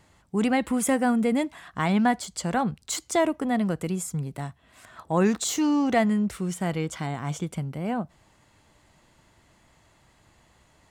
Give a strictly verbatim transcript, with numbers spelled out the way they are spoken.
우리말 부사 가운데는 알맞추처럼 추자로 끝나는 것들이 있습니다. 얼추라는 부사를 잘 아실 텐데요.